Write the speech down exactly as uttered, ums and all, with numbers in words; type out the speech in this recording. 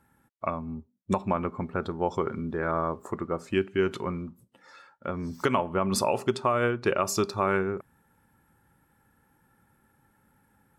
ähm, nochmal eine komplette Woche, in der fotografiert wird. Und ähm, genau, wir haben das aufgeteilt. Der erste Teil